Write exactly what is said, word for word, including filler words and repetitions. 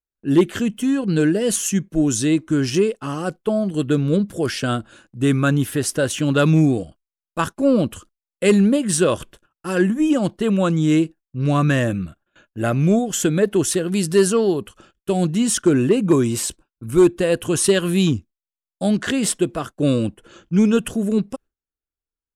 l'Écriture ne laisse supposer que j'ai à attendre de mon prochain des manifestations d'amour. Par contre, elle m'exhorte à lui en témoigner moi-même. L'amour se met au service des autres, tandis que l'égoïsme veut être servi. En Christ, par contre, nous ne trouvons pas